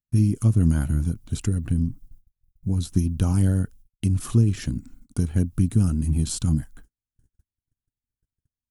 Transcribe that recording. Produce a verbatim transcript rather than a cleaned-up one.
The other matter that disturbed him was the dire inflation that had begun in his stomach.